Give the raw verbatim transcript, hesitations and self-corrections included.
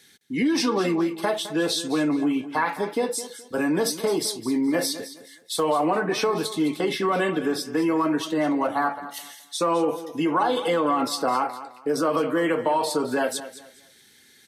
Usually we catch this when we pack the kits, but in this case, we missed it. So I wanted to show this to you in case you run into this, then you'll understand what happened. So the right aileron stock is of a grade of balsa that's